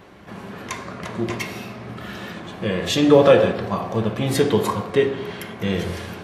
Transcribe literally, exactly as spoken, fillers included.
えー、振動を与えたりとか、こういったピンセットを使って、え